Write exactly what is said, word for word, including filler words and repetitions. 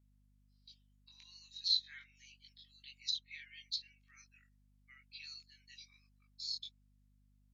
All of his family, including his parents and brother, were killed in the Holocaust.